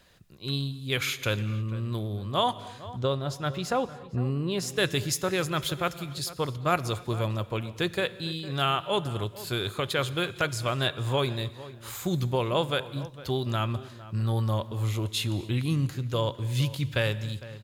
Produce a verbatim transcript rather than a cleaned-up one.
I jeszcze Nuno do nas napisał: niestety historia zna przypadki, gdzie sport bardzo wpływał na politykę i na odwrót, chociażby tak zwane wojny futbolowe. I tu nam Nuno wrzucił link do Wikipedii